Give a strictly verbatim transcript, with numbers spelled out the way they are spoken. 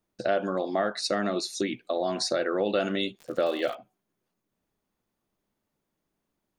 Admiral Mark Sarno's fleet alongside her old enemy, the Valiant.